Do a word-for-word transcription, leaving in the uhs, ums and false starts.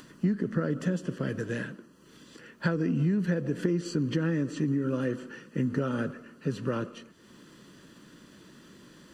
You could probably testify to that. How that you've had to face some giants in your life and God has brought you.